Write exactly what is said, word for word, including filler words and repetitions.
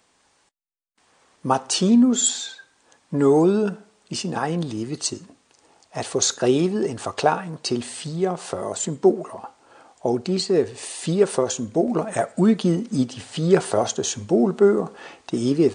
Martinus nåede i sin egen levetid at få skrevet en forklaring til fireogfyrre symboler, og disse fireogfyrre symboler er udgivet i de fire første symbolbøger, Det evige